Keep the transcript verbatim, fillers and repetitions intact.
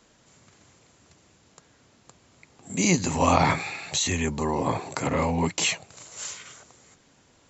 би два серебро караоке